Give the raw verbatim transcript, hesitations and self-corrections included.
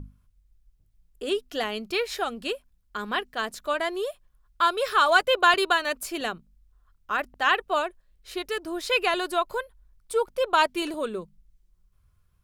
এই ক্লায়েন্টের সঙ্গে আমার কাজ করা নিয়ে আমি হাওয়াতে বাড়ি বানাচ্ছিলাম, আর তারপর সেটা ধসে গেল যখন চুক্তি বাতিল হল।